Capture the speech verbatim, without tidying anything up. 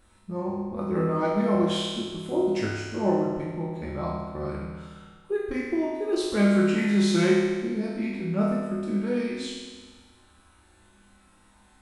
No, Mother and I, we always stood before the church door when people came out and cried, "Quick, people, get us bread for Jesus' sake. We have eaten nothing for two days."